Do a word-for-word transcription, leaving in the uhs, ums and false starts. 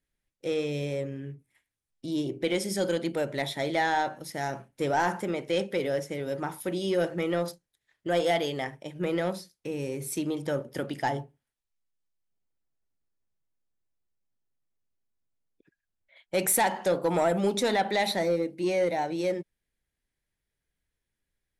Eh, y, pero ese es otro tipo de playa. Ahí la, o sea, te vas, te metes, pero es, el- es más frío, es menos, no hay arena, es menos eh, símil to- tropical. Exacto, como hay mucho de la playa de piedra, bien